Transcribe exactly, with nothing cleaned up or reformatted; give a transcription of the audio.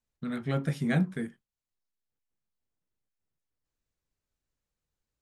Una flauta gigante.